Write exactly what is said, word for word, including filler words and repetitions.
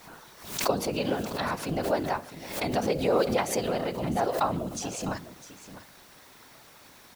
conseguirlo, ¿no? A fin de cuentas. Entonces yo ya se lo he recomendado a muchísimas